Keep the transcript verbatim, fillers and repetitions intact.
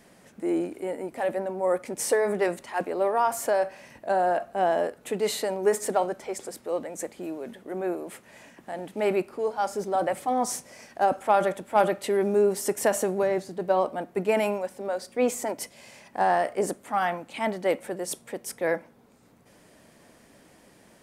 the in, kind of in the more conservative tabula rasa uh, uh, tradition, listed all the tasteless buildings that he would remove. And maybe Koolhaas's La Défense uh, project, a project to remove successive waves of development, beginning with the most recent, uh, is a prime candidate for this Pritzker.